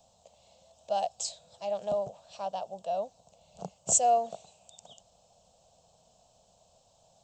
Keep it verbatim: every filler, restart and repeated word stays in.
but I don't know how that will go. So